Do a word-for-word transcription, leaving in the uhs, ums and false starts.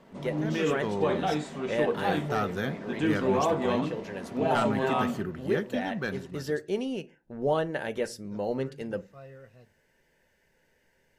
τάδε διαγνωστικό, κάνω εκεί τα χειρουργία και δεν μπαίνεις. Is there any one, I guess, moment in the